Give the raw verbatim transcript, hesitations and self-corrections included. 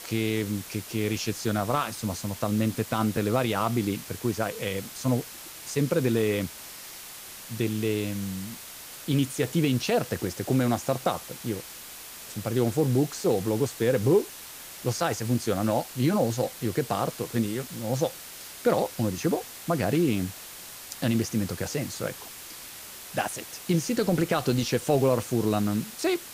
che, che, che ricezione avrà, insomma sono talmente tante le variabili, per cui sai, eh, sono sempre delle, delle um, iniziative incerte queste, come una startup. Io sono partito con four books o Blogosfere, boh, lo sai se funziona? No, io non lo so, io che parto, quindi io non lo so, però uno dice, boh, magari è un investimento che ha senso, ecco. That's it. Il sito è complicato, dice Fogolar Furlan. Sì,